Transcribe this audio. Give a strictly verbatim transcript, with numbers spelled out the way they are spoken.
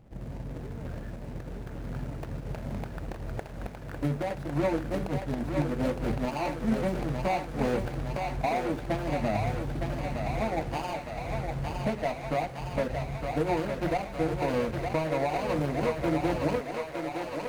We've got some really interesting capabilities now. Our fusion software always kind of a little high pickup truck, but they were in production for quite a while and they work pretty good work.